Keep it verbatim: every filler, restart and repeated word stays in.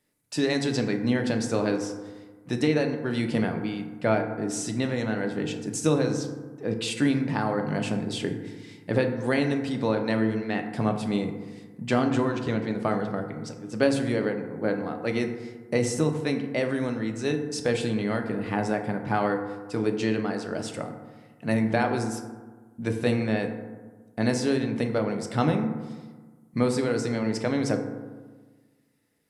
To answer it simply, New York Times still has, the day that review came out, we got a significant amount of reservations. It still has extreme power in the restaurant industry. I've had random people I've never even met come up to me. John George came up to me in the farmer's market and was like, it's the best review I've read in a while. Like it, I still think everyone reads it, especially in New York, and it has that kind of power to legitimize a restaurant. And I think that was the thing that I necessarily didn't think about when it was coming. Mostly what I was thinking about when it was coming was how